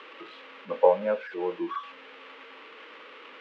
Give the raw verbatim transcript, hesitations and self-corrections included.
наполнявшего душу.